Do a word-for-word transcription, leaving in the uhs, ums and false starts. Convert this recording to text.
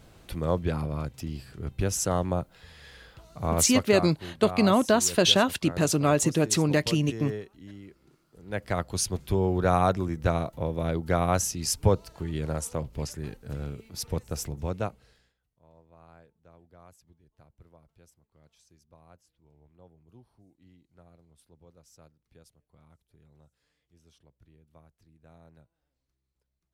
reduziert werden. Doch genau das verschärft die Personalsituation der Kliniken. Nekako smo to uradili da ovaj ugasi spot koji je nastao poslije spota Sloboda. Ovaj da ugasi bude ta prva pjesma koja će se izbaciti u ovom novom ruhu i naravno Sloboda sad pjesma koja je aktuelna izašla prije dva tri dana.